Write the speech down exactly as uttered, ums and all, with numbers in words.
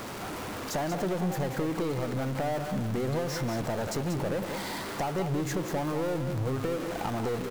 চায়নাতে যখন ফ্যাক্টরিতে এই হট গানটা বের হওয়ার সময় তারা চেকিং করে, তাদের দুইশো পনেরো ভোল্টের আমাদের